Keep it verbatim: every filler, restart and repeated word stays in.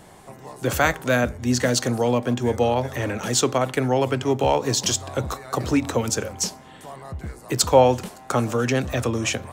The fact that these guys can roll up into a ball and an isopod can roll up into a ball is just a complete coincidence. It's called convergent evolution.